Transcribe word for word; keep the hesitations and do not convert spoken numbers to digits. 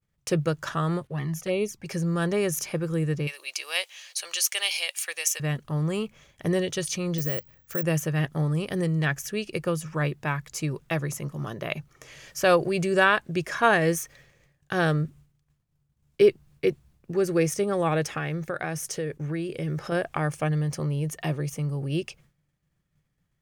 to become Wednesdays because Monday is typically the day that we do it. So I'm just going to hit for this event only, and then it just changes it for this event only. And then next week it goes right back to every single Monday. So we do that because um, it, it was wasting a lot of time for us to re-input our fundamental needs every single week.